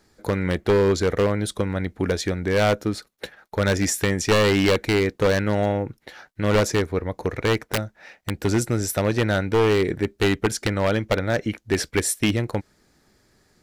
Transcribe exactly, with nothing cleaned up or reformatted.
con métodos erróneos, con manipulación de datos, con asistencia de I A que todavía no, no lo hace de forma correcta. Entonces nos estamos llenando de, de papers que no valen para nada y desprestigian